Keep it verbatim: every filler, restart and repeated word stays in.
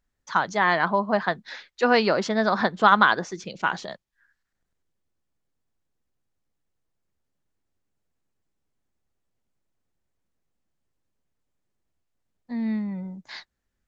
吵架，然后会很就会有一些那种很抓马的事情发生。嗯，